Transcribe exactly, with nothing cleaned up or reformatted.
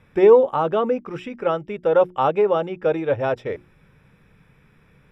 તેઓ આગામી કૃષિ ક્રાંતિ તરફ આગેવાની કરી રહ્યા છે.